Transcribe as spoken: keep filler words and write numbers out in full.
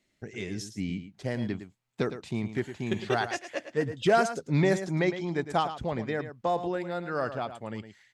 is the ten to thirteen, fifteen tracks that just missed making the top twenty. They're bubbling under our top twenty.